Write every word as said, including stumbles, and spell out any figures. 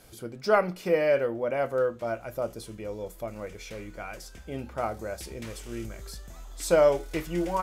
with a drum kit or whatever, but I thought this would be a little fun way to show you guys in progress in this remix. So if you want